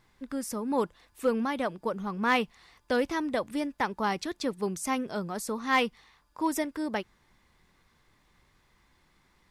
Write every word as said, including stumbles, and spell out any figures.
cư số một, phường Mai Động, quận Hoàng Mai, tới thăm động viên tặng quà chốt trực vùng xanh ở ngõ số hai, khu dân cư Bạch